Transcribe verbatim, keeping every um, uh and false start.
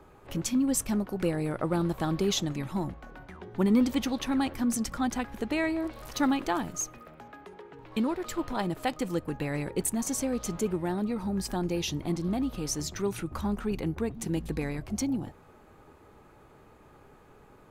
continuous chemical barrier around the foundation of your home. When an individual termite comes into contact with the barrier, the termite dies. In order to apply an effective liquid barrier, it's necessary to dig around your home's foundation and in many cases drill through concrete and brick to make the barrier continuous.